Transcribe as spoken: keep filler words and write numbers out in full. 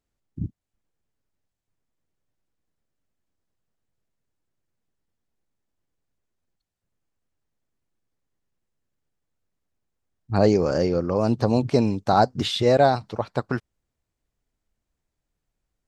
ايوه ايوه، اللي هو انت ممكن تعدي الشارع تروح تاكل